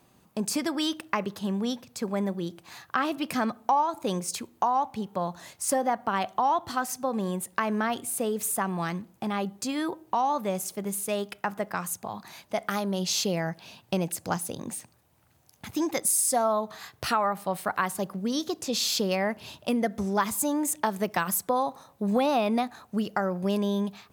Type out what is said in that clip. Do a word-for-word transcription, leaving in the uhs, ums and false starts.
And to the weak, I became weak to win the weak. I have become all things to all people, so that by all possible means I might save someone. And I do all this for the sake of the gospel, that I may share in its blessings. I think that's so powerful for us. Like, we get to share in the blessings of the gospel when we are winning